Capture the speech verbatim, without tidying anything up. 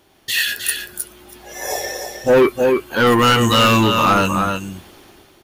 Everyone low on